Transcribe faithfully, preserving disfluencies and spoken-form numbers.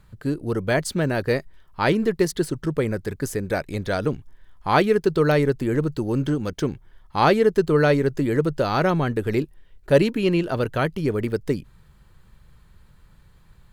க்கு ஒரு பேட்ஸ்மேனாக ஐந்து டெஸ்ட் சுற்றுப்பயணத்திற்கு சென்றார் என்றாலும், ஆயிரத்து தொள்ளாயிரத்து எழுபத்து ஒன்று மற்றும் ஆயிரத்து தொள்ளாயிரத்து எழுபத்து ஆறாம் ஆண்டுகளில் கரீபியனில் அவர் காட்டிய வடிவத்தை